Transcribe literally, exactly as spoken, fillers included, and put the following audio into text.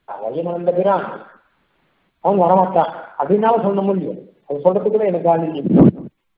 வயமனந்த பிரான் அவன் வரமாட்டான் அப்படின்னாலும் சொல்ல முடியும். அது சொல்றதுக்குள்ள எனக்கு ஆள் இல்லை.